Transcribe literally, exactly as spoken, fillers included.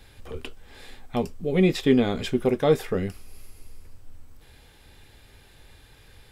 put. Now, what we need to do now is we've got to go through